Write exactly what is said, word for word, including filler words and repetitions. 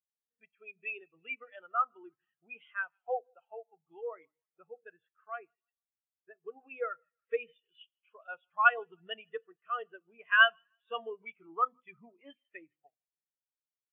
between being a believer and a non-believer. We have hope, the hope of glory, the hope that is Christ. That when we are faced uh, trials of many different kinds, that we have someone we can run to who is faithful.